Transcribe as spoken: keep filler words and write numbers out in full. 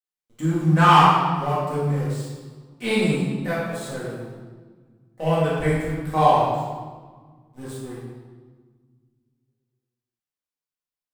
Do not want to miss any episode on the Patriot Cause this week.